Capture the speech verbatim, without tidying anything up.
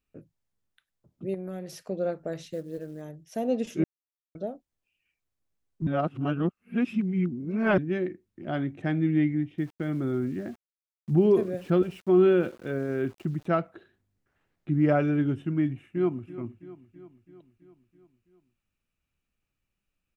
Bir mühendislik olarak başlayabilirim yani. Sen ne düşünüyorsun burada? Aslında çok şimdi herhalde yani kendimle ilgili şey söylemeden önce bu Tabii. çalışmanı e, TÜBİTAK gibi yerlere götürmeyi düşünüyor musun?